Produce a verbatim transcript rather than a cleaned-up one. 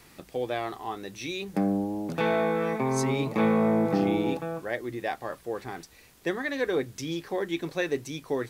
the pull down on the G, C, G, right? We do that part four times. Then we're going to go to a D chord. You can play the D chord